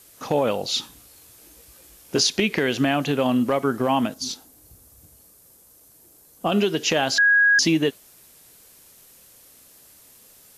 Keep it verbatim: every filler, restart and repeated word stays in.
Coils. The speaker is mounted on rubber grommets. Under the chassis, see that